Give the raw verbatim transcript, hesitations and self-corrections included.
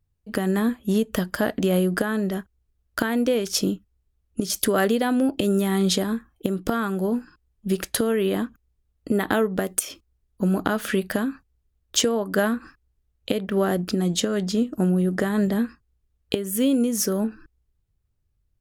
gana y'itaka rya Uganda kandi eki nikitwariramu enyanja empango Victoria na Albert omu Africa, Kyoga, Edward na George omu Uganda. Ezi nizo